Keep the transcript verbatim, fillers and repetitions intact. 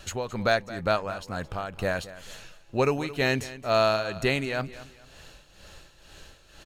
Welcome back to the About Last Night podcast. What a weekend. Uh, Dania,